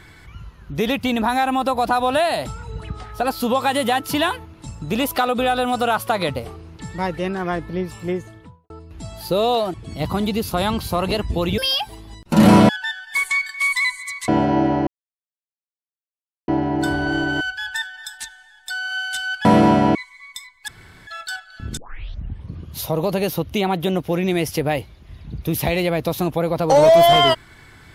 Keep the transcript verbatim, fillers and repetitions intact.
দিলি টিন ভাঙার মতো কথা বলে। শালা শুভ কাজে যাচ্ছিলাম, দিলিস কালো বিড়ালের মতো রাস্তা কেটে। ভাই দে না ভাই, প্লিজ প্লিজ। শোন, এখন যদি স্বয়ং স্বর্গের পরি স্বর্গ থেকে সত্যি আমার জন্য পরি নেমে এসছে ভাই। তুই সাইডে যা ভাই, তোর সঙ্গে পরে কথা বলবো। তুই সাইডে